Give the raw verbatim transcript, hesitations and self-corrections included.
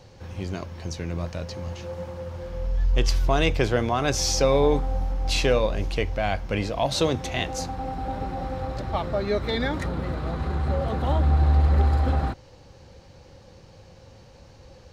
He's not concerned about that too much. It's funny because Raimana's so chill and kick back, but he's also intense. Papa, you okay now?